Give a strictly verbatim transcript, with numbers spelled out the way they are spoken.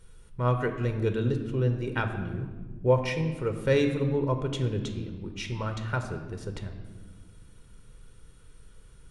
Margaret lingered a little in the avenue, watching for a favourable opportunity in which she might hazard this attempt.